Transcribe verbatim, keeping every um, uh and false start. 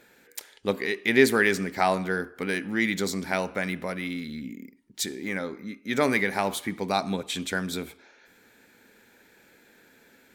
look, it, it is where it is in the calendar, but it really doesn't help anybody to, you know, you, you don't think it helps people that much in terms of